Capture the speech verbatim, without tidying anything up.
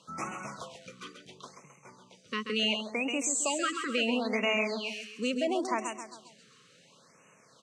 Bethany, thank you so much for being here today. We've been in touch.